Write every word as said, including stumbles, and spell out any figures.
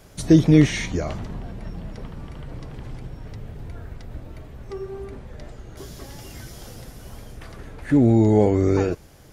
Technisch, ja. Für